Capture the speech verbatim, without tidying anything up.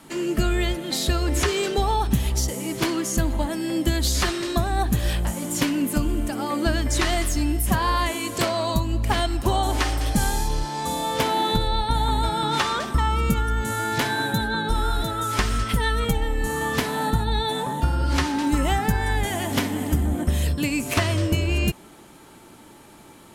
一个人受寂寞，谁不想换的什么？爱情总到了绝境才懂看破。